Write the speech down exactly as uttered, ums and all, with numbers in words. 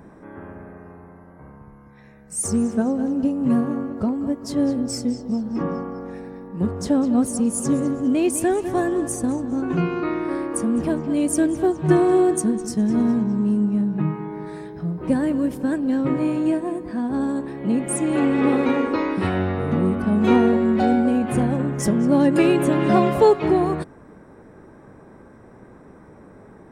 是否很驚訝講不出說話？沒錯，我是說你想分手嗎？尋給你幸福都就像綿羊，何解會反咬你一下？你知嗎？回頭望見你走，從來未曾幸福過。